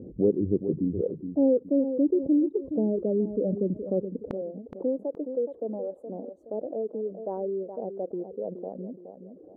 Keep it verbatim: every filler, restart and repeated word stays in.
What is it to be here? Uh, so, David, can you describe W P Engine's culture to me? Please set the stage for my listeners. What are the values at W P Engine?